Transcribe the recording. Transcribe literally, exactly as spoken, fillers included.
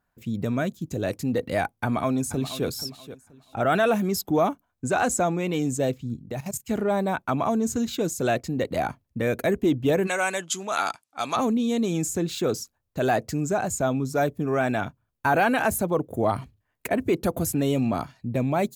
fi da maki talatin da ɗaya a ma'aunin Celsius. A ranar Alhamis kuwa za a samu yanayin zafi da hasken rana a ma'aunin Celsius talatin da ɗaya. Daga ƙarfe biyar na ranar Juma'a a ma'aunin yanayin Celsius talatin za a samu zafin rana. A ranar Asabar kuwa ƙarfe takwas na yamma da maki